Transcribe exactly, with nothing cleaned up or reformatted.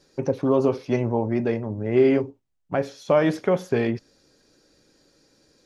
muita filosofia envolvida aí no meio, mas só isso que eu sei.